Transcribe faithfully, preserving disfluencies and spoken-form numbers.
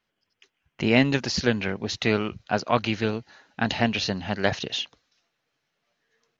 The end of the cylinder was still as Oggyville and Henderson had left it.